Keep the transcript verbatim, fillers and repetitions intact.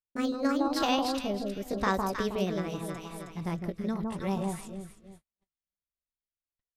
My long-cherished hope was about to be realized, and I could not rest.